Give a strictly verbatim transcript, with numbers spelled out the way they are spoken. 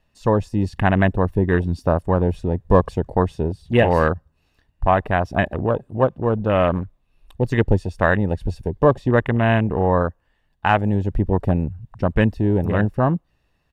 source these kind of mentor figures and stuff, whether it's like books or courses yes. or podcasts, I, what what would um what's a good place to start? Any like specific books you recommend or avenues where people can jump into and yeah. learn from?